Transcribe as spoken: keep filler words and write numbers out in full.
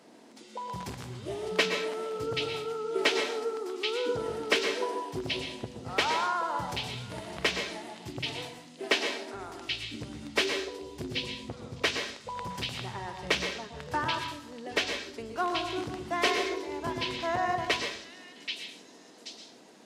Been going through things I never heard of.